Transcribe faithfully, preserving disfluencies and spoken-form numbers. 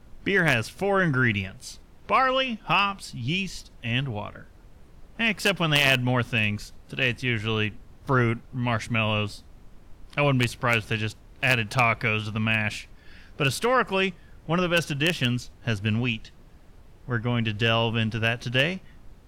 Beer has four ingredients: barley, hops, yeast, and water. Except when they add more things. Today it's usually fruit, marshmallows. I wouldn't be surprised if they just added tacos to the mash. But historically, one of the best additions has been wheat. We're going to delve into that today